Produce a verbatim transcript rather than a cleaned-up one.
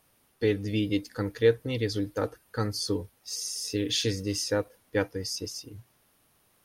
Предвидеть конкретный результат к концу шестьдесят пятой сессии.